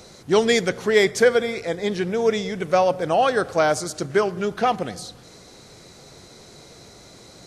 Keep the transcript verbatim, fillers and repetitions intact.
You'll need the creativity and ingenuity you develop in all your classes to build new companies.